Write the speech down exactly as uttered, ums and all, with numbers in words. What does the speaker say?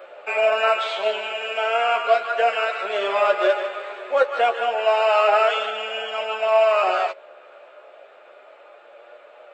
ما قدمت لغد واتقوا الله إن الله